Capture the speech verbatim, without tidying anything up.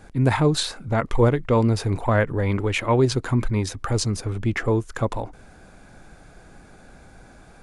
In the house, that poetic dullness and quiet reigned which always accompanies the presence of a betrothed couple.